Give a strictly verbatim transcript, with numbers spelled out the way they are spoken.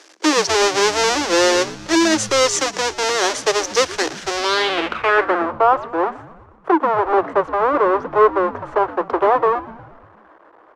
There is no reason there, unless there is something in us that is different from lime and carbon and phosphorus, something that makes us mortals able to suffer together.